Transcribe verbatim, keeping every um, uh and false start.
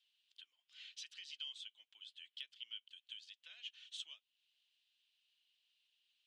Cette résidence se compose de quatre immeubles de deux étages, soit